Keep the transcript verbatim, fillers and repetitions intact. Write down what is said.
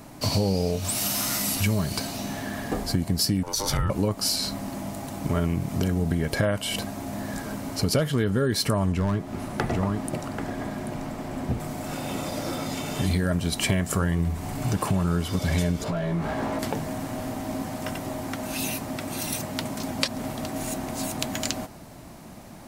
a whole joint. So you can see this is how it looks when they will be attached. So it's actually a very strong joint. joint. And here I'm just chamfering the corners with a hand plane.